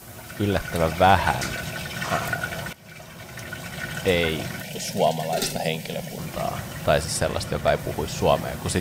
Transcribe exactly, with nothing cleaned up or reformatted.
yllättävän vähän ei suomalaista henkilökuntaa, tai siis sellaista, joka ei puhuisi suomea, kun sit